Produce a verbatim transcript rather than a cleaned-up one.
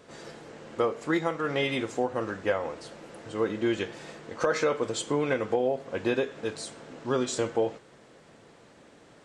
About three hundred eighty to four hundred gallons. So what you do is you, you crush it up with a spoon and a bowl. I did it. It's really simple.